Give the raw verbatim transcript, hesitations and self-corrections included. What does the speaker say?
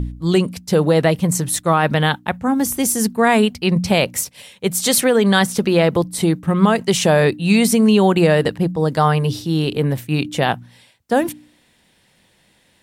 link to where they can subscribe. And I, I promise this is great in text. It's just really nice to be able to promote the show using the audio that people are going to hear in the future. Don't